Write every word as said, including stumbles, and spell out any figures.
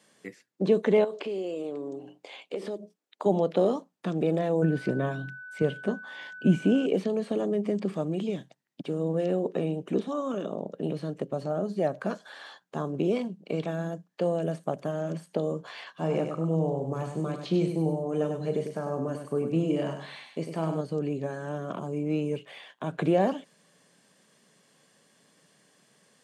Es Yo creo que, mm, eso, como todo, también ha evolucionado, ¿cierto? Y sí, eso no es solamente en tu familia. Yo veo, eh, incluso en los antepasados de acá, también era todas las patadas, todo, había como más machismo, la mujer estaba más cohibida, estaba más obligada a vivir, a criar